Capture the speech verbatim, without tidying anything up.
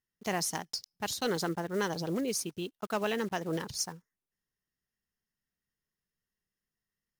Interessats, persones empadronades al municipi o que volen empadronar-se.